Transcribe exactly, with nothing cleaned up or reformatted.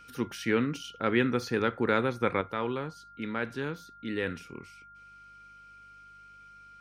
construccions havien de ser decorades de retaules, imatges i llenços.